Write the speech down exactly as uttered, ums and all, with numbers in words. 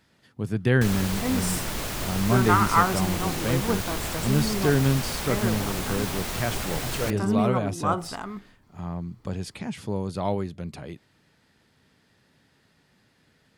with a dairyman. And on Monday, he sat down with his banker, us, and this dairyman's struggling a little bit with cash flow. That's right. He has a lot of assets, um, but his cash flow has always been tight.